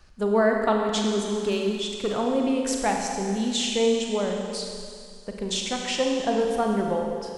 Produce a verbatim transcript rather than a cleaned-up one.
The work on which he was engaged could only be expressed in these strange words: the construction of a thunderbolt.